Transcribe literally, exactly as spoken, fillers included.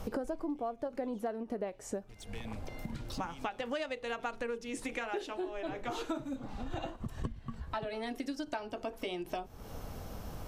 E cosa comporta organizzare un TEDx? Ma fate, voi avete la parte logistica, lasciamo voi la cosa. Allora, innanzitutto tanta pazienza.